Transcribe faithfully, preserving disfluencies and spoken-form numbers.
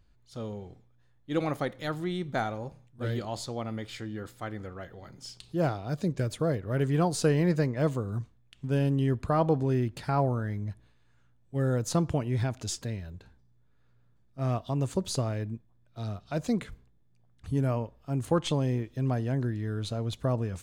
So you don't want to fight every battle, but right. you also want to make sure you're fighting the right ones. Yeah, I think that's right, right? If you don't say anything ever, then you're probably cowering where at some point you have to stand. Uh, on the flip side, uh, I think, you know, unfortunately in my younger years, I was probably a